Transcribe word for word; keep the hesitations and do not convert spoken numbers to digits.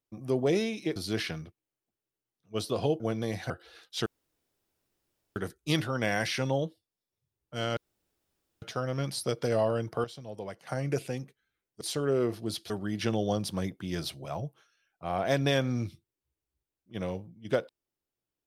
The way it positioned was the hope when they are sort of international uh, tournaments that they are in person, although I kind of think that sort of was the regional ones might be as well. Uh, and then, you know, you got